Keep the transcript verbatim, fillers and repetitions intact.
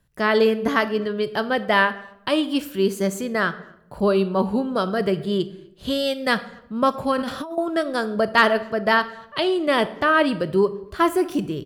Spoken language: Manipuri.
ꯀꯥꯂꯦꯟ ꯊꯥꯒꯤ ꯅꯨꯃꯤꯠ ꯑꯃꯗ ꯑꯩꯒꯤ ꯐ꯭ꯔꯤꯖ ꯑꯁꯤꯅ ꯈꯣꯏ ꯃꯍꯨꯝ ꯑꯃꯗꯒꯤ ꯍꯦꯟꯅ ꯃꯈꯣꯟ ꯍꯧꯅ ꯉꯪꯕ ꯇꯥꯔꯛꯄꯗ ꯑꯩꯅ ꯇꯥꯔꯤꯕꯗꯨ ꯊꯥꯖꯈꯤꯗꯦ ꯫